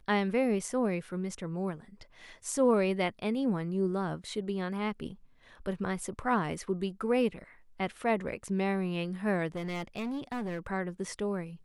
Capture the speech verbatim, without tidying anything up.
I am very sorry for Mister Moreland, sorry that anyone you love should be unhappy, but my surprise would be greater at Frederick's marrying her than at any other part of the story.